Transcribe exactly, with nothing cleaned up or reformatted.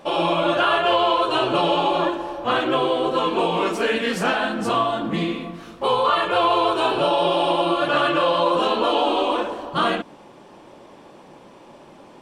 Lord, I know the Lord, I know the Lord's laid his hands on me. Oh, I know the Lord, I know the Lord, I